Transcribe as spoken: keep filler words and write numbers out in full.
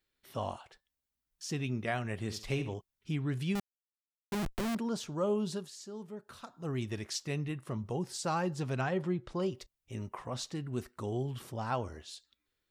thought. Sitting down at his table, he reviewed endless rows of silver cutlery that extended from both sides of an ivory plate encrusted with gold flowers.